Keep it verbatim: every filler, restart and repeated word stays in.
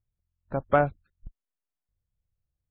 capaz